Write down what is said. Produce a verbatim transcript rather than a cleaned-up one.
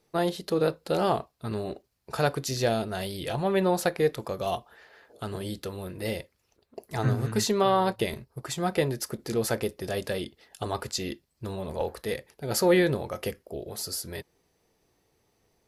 ない人だったら、あの、辛口じゃない甘めのお酒とかが、あの、いいと思うんで、あの、福うん。島県、福島県で作ってるお酒って大体甘口のものが多くて、だからそういうのが結構おすすめ。